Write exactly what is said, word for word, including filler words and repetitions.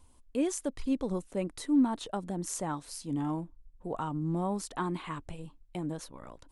is the people who think too much of themselves, you know, who are most unhappy in this world.